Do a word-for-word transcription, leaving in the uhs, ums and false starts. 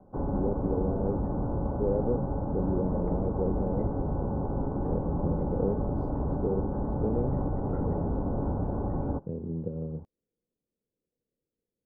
You won't be alive forever, but you are alive right now. And uh, the Earth is still spinning. And, and uh,